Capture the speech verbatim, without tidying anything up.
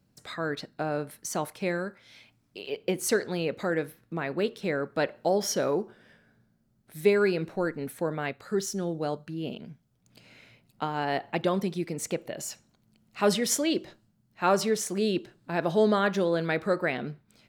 part of self-care. It's certainly a part of my weight care, but also very important for my personal well-being. Uh, I don't think you can skip this. How's your sleep? How's your sleep? I have a whole module in my program